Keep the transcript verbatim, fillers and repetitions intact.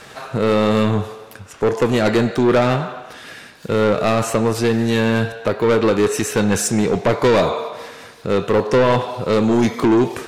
sportovní agentura a samozřejmě takovéhle věci se nesmí opakovat. Proto můj klub